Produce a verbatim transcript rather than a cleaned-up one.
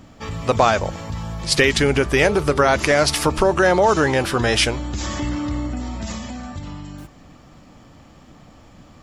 the Bible. Stay tuned at the end of the broadcast for program ordering information.